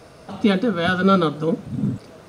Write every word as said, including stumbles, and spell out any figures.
భక్తి అంటే వేదన అని అర్థం.